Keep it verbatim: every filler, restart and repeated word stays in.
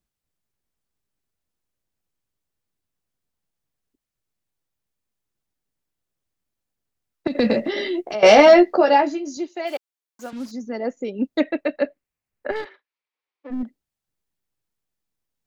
É, coragens diferentes, vamos dizer assim.